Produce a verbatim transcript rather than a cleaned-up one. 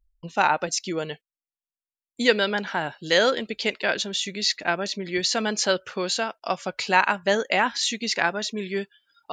for arbejdsgiverne. I og med, at man har lavet en bekendtgørelse om psykisk arbejdsmiljø, så er man taget på sig at forklare, hvad er psykisk arbejdsmiljø,